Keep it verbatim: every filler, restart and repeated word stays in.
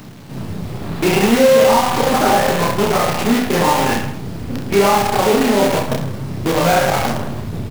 इसलिए आपको पता है मखलूक का तशवीश के मामले में कि आप कबूल हो सकते जो गैर